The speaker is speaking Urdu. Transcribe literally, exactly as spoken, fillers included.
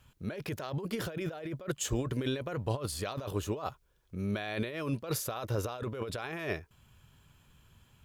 میں کتابوں کی خریداری پر چھوٹ ملنے پر بہت زیادہ خوش ہوا۔ میں نے ان پر سات ہزار روپے بچائے ہیں!